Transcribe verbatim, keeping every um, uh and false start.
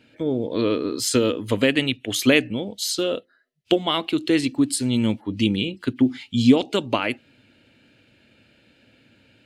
са въведени последно, са по-малки от тези, които са ни необходими, като йота байт